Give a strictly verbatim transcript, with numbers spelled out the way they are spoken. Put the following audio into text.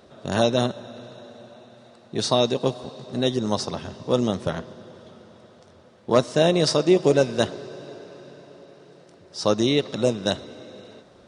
فهذا يصادقك من أجل المصلحة والمنفعة. والثاني صديق لذة، صديق لذة